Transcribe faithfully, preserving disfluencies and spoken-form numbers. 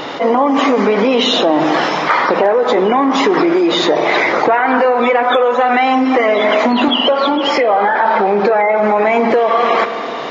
Non ci ubbidisce, perché la voce non ci ubbidisce. Quando miracolosamente tutto funziona, appunto è un momento